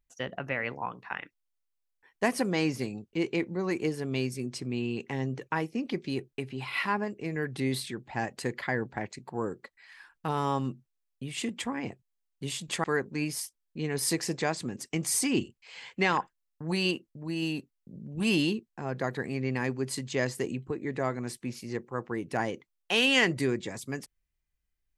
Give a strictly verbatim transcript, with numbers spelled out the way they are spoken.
a very long time. That's amazing. It, it really is amazing to me. And I think if you if you haven't introduced your pet to chiropractic work, um, you should try it. You should try for at least, you know, six adjustments and see. Now, we we we uh, Doctor Andi and I would suggest that you put your dog on a species appropriate diet and do adjustments.